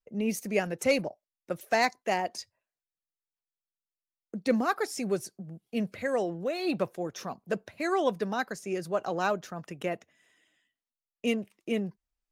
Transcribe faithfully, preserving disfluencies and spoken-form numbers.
needs to be on the table. The fact that democracy was in peril way before Trump. The peril of democracy is what allowed Trump to get in in